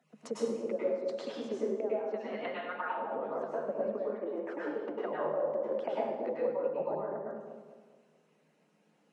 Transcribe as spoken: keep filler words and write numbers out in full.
to see ghosts, to see the ghosts in an crowd or someplace where it is clean or can't go anymore.